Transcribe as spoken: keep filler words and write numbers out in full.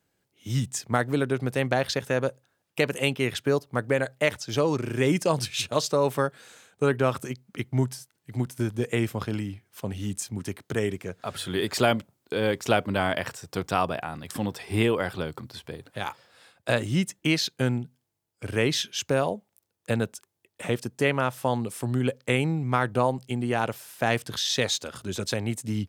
heat. Maar ik wil er dus meteen bij gezegd hebben, ik heb het één keer gespeeld, maar ik ben er echt zo reet enthousiast over, dat ik dacht, ik, ik moet, ik moet de, de evangelie van Heat moet ik prediken. Absoluut. Ik sluit, uh, ik sluit me daar echt totaal bij aan. Ik vond het heel erg leuk om te spelen. Ja. Uh, Heat is een racespel en het heeft het thema van de Formule één, maar dan in de jaren vijftig, zestig. Dus dat zijn niet die